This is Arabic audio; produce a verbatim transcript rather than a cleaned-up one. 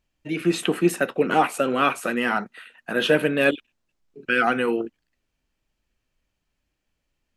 دي فيس تو فيس هتكون احسن واحسن يعني. انا شايف ان هي يعني